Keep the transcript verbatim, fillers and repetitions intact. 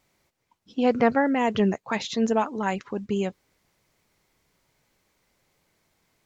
He had never imagined that questions about life would be of